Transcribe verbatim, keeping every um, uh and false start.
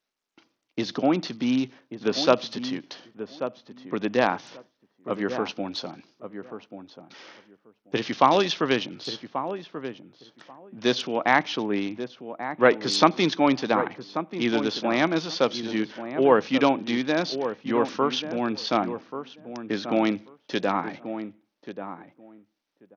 is going to be the substitute, the substitute for the death of your firstborn son. Of your firstborn son. That if you follow these provisions, that if you follow these provisions, this will actually, this will actually, right? Because something's going to die. Right, either this lamb as a substitute, or if you don't do this, your firstborn son is going to die. To die.